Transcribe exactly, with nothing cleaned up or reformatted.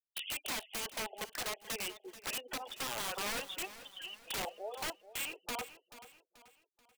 esquecesse algumas características. Por isso vamos falar hoje de algumas e